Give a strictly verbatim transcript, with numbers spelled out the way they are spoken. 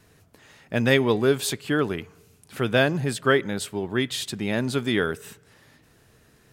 and they will live securely, for then his greatness will reach to the ends of the earth,